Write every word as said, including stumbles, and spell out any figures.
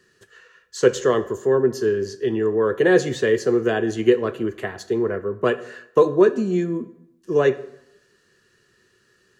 such strong performances in your work. And as you say, some of that is you get lucky with casting, whatever. But but what do you like?